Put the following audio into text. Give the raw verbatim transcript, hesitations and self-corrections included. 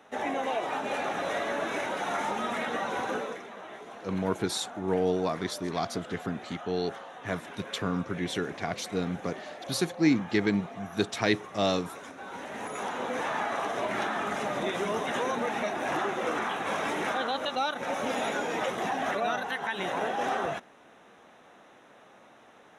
amorphous role. Obviously, lots of different people have the term producer attached to them, but specifically given the type of